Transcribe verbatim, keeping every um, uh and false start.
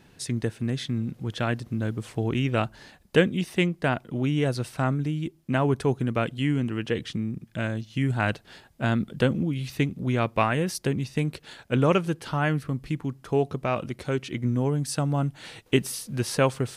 definition, which I didn't know before either. Don't you think that we as a family, now we're talking about you and the rejection uh, you had, um, don't you think we are biased? Don't you think a lot of the times when people talk about the coach ignoring someone, it's the self